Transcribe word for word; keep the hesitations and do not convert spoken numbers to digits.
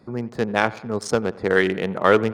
Arlington National Cemetery in Arlington